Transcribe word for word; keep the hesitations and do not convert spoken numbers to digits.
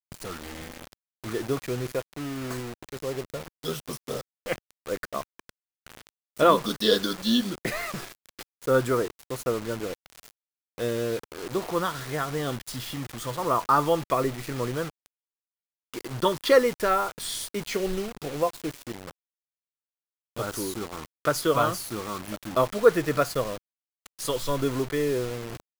Donc tu veux nous faire tout ce soir comme ça? Non, je pense pas. D'accord. Alors, mon côté anonyme. Ça va durer, je pense que ça va bien durer. Euh, donc on a regardé un petit film tous ensemble. Alors avant de parler du film en lui-même, dans quel état étions-nous pour voir ce film? Pas serein. Pas serein. Pas serein du tout. Alors pourquoi t'étais pas serein? Sans, sans développer euh...